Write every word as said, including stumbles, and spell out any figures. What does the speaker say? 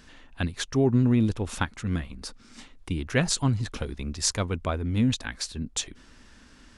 An extraordinary little fact remains: the address on his clothing discovered by the merest accident too.